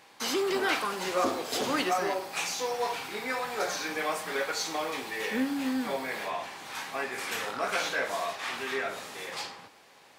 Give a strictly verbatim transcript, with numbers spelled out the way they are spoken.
縮んでない感じがすごいですね。多少は微妙には縮んでますけど、やっぱり締まるんで、表面はあれですけど、中自体は全然レアなんで。